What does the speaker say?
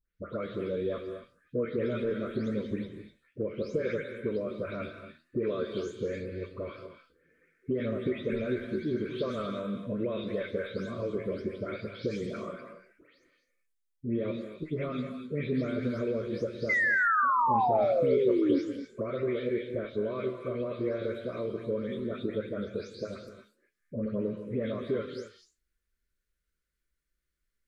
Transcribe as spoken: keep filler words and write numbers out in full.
kaikille ja oikein lämpimästi minunkin tuossa tervetuloa tähän tilaisuuteen, joka hienona pitkänä yhdyssanana on, on Lammin järjestämä auditointipäätösseminaari. Ja ihan ensimmäisenä haluaisin tässä antaa kiitokset Karville erittäin laadukkaan Lammin auditoinnin läpivetämisestä. On ollut hienoa työtä.